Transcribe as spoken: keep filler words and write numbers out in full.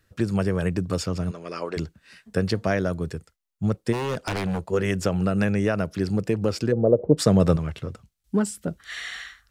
Please माझ्या व्हॅनिटीत बसायला सांग ना, मला आवडेल. त्यांचे पाय लागू होते. मग ते अरे नको रे, जमणार नाही ना, या ना प्लीज. मग ते बसले. मला खूप समाधान वाटलं होतं. मस्त.